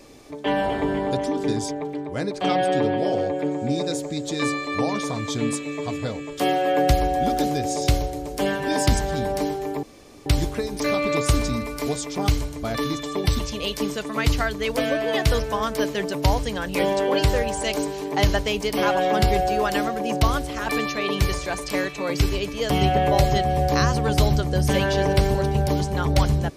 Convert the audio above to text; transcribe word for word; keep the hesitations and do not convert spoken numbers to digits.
The truth is, when it comes to the war, neither speeches nor sanctions have helped. Look at this. This is Kyiv. Ukraine's capital city was struck by at least fourteen eighteen. So for my chart, they were looking at those bonds that they're defaulting on here, twenty thirty-six, and that they did have one hundred due on. Now remember, these bonds have been trading in distressed territory, so the idea is they defaulted as a result of those sanctions, and of course people just not wanting that